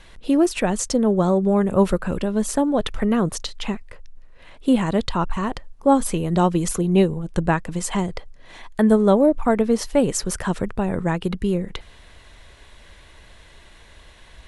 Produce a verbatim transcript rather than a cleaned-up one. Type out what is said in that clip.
He was dressed in a well-worn overcoat of a somewhat pronounced check. He had a top hat, glossy and obviously new, at the back of his head, and the lower part of his face was covered by a ragged beard.